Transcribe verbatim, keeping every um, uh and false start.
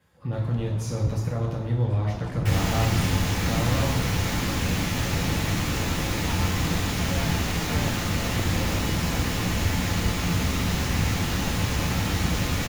Nakoniec tá strava tam nebola až taká drahá.